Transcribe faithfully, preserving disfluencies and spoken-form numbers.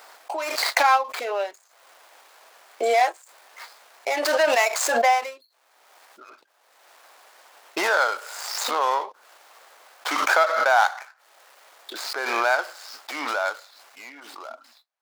Quit calculus. Yes? Into the next, Daddy. Yes, so to cut back, to spend less, do less, use less.